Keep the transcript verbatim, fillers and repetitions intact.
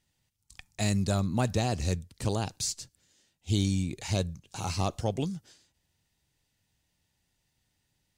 And um, my dad had collapsed. He had a heart problem.